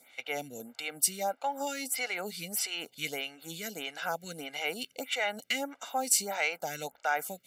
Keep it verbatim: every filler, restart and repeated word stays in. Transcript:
嘅門店之一。公開資料顯示，二零二一年下半年起 ，H and M 開始喺大陸大幅